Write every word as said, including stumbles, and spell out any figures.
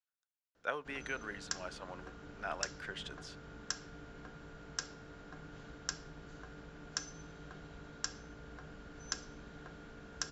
That would be a good reason why someone would not like Christians.